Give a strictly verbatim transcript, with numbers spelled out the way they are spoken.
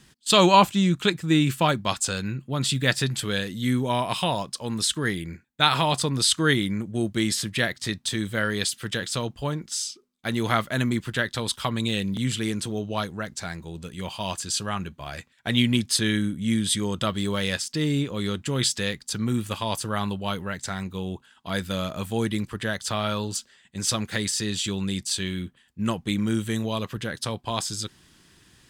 So after you click the fight button, once you get into it, you are a heart on the screen. That heart on the screen will be subjected to various projectile points, and you'll have enemy projectiles coming in, usually into a white rectangle that your heart is surrounded by. And you need to use your W A S D or your joystick to move the heart around the white rectangle, either avoiding projectiles. In some cases, you'll need to not be moving while a projectile passes.